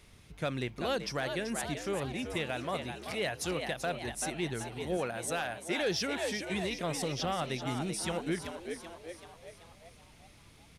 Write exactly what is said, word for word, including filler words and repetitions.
Comme les Blood Dragons, qui furent littéralement des créatures capables de tirer de gros lasers. Et le jeu fut unique en son genre avec des missions ultra...